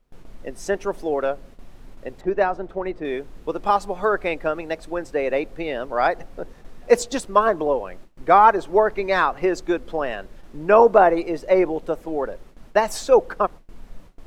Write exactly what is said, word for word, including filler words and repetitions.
in Central Florida in two thousand twenty-two with a possible hurricane coming next Wednesday at eight p.m., right? It's just mind-blowing. God is working out His good plan. Nobody is able to thwart it. That's so comforting.